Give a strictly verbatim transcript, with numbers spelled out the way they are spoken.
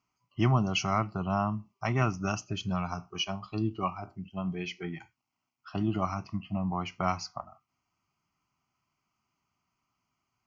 یه مادر شوهر دارم، اگه از دستش ناراحت باشم خیلی راحت میتونم بهش بگم. خیلی راحت میتونم باهاش بحث کنم.